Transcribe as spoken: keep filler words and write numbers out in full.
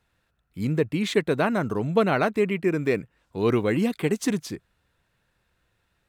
இந்த டி ஷர்ட்ட தான் நான் ரொம்ப நாளா தேடிட்டு இருந்தேன். ஒரு வழியா கிடைச்சிருச்சு.